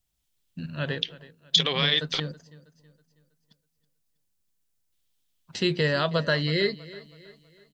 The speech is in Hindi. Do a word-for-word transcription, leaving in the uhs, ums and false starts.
अरे चलो भाई बहुत तो। अच्छी बात। ठीक है, आप बताइए।